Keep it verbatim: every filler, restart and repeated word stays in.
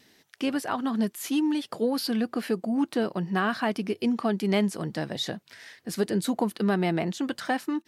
gäbe es auch noch eine ziemlich große Lücke für gute und nachhaltige Inkontinenzunterwäsche. Das wird in Zukunft immer mehr Menschen betreffen